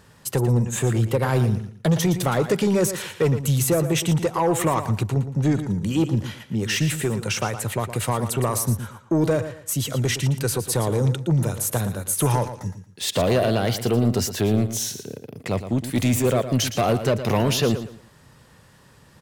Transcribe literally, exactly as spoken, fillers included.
für Reedereien. Einen Schritt weiter ging es, wenn diese an bestimmte Auflagen gebunden würden, wie eben mehr Schiffe unter Schweizer Flagge fahren zu lassen oder sich an bestimmte soziale und Umweltstandards zu halten. Steuererleichterungen, das tönt, glaube gut für diese Rappenspalter Branche.